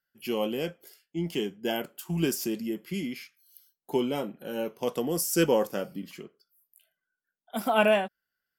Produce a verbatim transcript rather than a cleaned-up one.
جالب این که در طول سری پیش کلن پاتامان سه بار تبدیل شد. آره